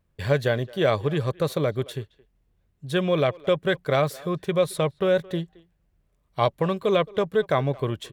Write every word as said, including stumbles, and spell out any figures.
ଏହା ଜାଣିକି ଆହୁରି ହତାଶ ଲାଗୁଛି ଯେ ମୋ ଲାପ୍‌ଟପ୍‌ରେ କ୍ରାସ୍ ହେଉଥିବା ସଫ୍ଟୱେୟାର୍‌ଟି ଆପଣଙ୍କ ଲାପ୍‌ଟପ୍‌ରେ କାମ କରୁଛି।